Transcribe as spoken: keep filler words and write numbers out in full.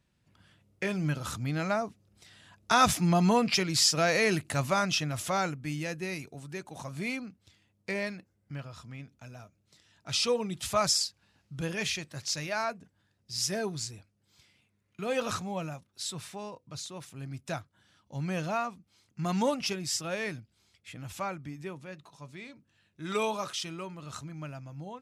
אין מרחמין עליו. אף ממון של ישראל, כוון שנפל בידי עובדי כוכבים, אין מרחמין עליו. השור נתפס ברשת הצייד, זהו זה. לא ירחמו עליו, סופו בסוף למיתה. אומר רב, ממון של ישראל שנפל בידי עובד כוכבים, לא רק שלא מרחמים על הממון,